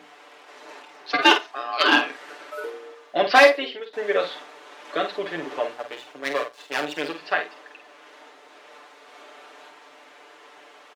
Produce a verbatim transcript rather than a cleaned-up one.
Und zeitlich müssten wir das ganz gut hinbekommen, habe ich. Oh mein Gott, wir haben nicht mehr so viel Zeit.